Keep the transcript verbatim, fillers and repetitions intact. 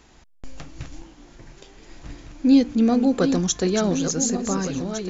нет не могу потому что я уже засыпаю